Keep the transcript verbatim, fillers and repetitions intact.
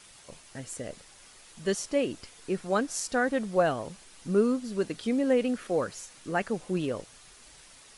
I said. The state, if once started well, moves with accumulating force, like a wheel.